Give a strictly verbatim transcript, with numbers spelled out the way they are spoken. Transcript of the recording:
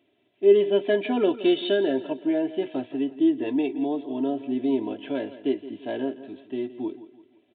It is the central location and comprehensive facilities that make most owners living in mature estates decided to stay put.